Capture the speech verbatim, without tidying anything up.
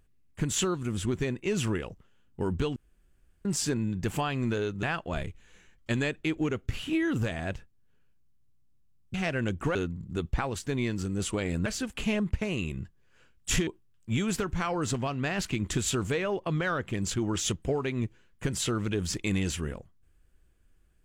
conservatives within Israel were building and defying the that way, and that it would appear that had an aggressive the Palestinians in this way an aggressive campaign to use their powers of unmasking to surveil Americans who were supporting conservatives in Israel.